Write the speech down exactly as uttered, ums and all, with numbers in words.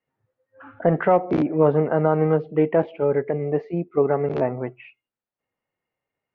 Entropy was an anonymous data store written in the C programming language.